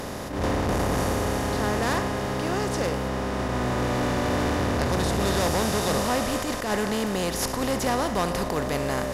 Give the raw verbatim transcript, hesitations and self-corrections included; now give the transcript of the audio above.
ছানা কি হয়েছে? এখন স্কুলে যাওয়া বন্ধ করো। ভয় ভীতির কারণে মেয়ের স্কুলে যাওয়া বন্ধ করবেন না।